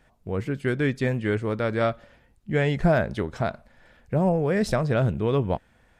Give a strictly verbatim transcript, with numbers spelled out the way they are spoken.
我是绝对坚决说大家愿意看就看。然后我也想起来很多的网